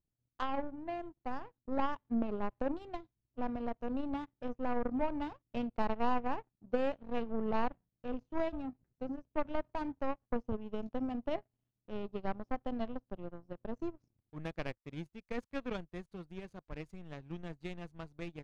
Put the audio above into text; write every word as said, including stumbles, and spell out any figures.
aumenta la melatonina. La melatonina es la hormona encargada de regular el sueño. Entonces, por lo tanto, pues evidentemente eh, llegamos a tener los periodos depresivos. Una característica es que durante estos días aparecen las lunas llenas más bellas